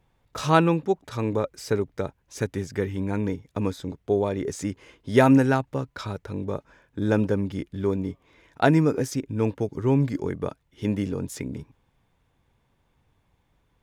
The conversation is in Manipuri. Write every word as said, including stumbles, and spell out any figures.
ꯈꯥ ꯅꯣꯡꯄꯣꯛ ꯊꯪꯕ ꯁꯔꯨꯛꯇ ꯁꯠꯇꯤꯁꯒꯔꯍꯤ ꯉꯥꯡꯅꯩ ꯑꯃꯁꯨꯡ ꯄꯣꯋꯥꯔꯤ ꯑꯁꯤ ꯌꯥꯝꯅ ꯂꯥꯞꯄ ꯈꯥ ꯊꯪꯕ ꯂꯝꯗꯝꯒꯤ ꯂꯣꯟꯅꯤ꯫ ꯑꯅꯤꯃꯛ ꯑꯁꯤ ꯅꯣꯡꯄꯣꯛꯔꯣꯝꯒꯤ ꯑꯣꯏꯕ ꯍꯤꯟꯗꯤ ꯂꯣꯟꯁꯤꯡꯅꯤ꯫